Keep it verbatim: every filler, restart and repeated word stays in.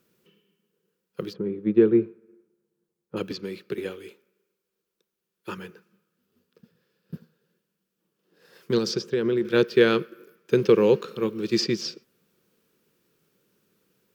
Aby sme ich videli, aby sme ich prijali. Amen. Milé sestry a milí bratia, tento rok, rok dvetisíc